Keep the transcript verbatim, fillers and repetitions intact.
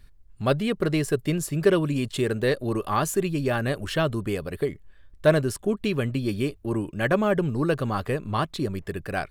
மத்தியப் பிரதேசத்தின் சிங்கரௌலியைச் சேர்ந்த ஒரு ஆசிரியையான உஷா துபே அவர்கள், தனது ஸ்கூட்டி வண்டியையே ஒரு நடமாடும் நூலகமாக மாற்றியமைத்திருக்கிறார்.